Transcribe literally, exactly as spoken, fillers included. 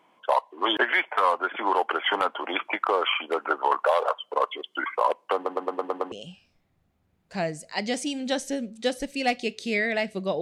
Există, desigur, o presiune turistică și de dezvoltare asupra acestui sat. Because I just even just to just to feel like you care, like we got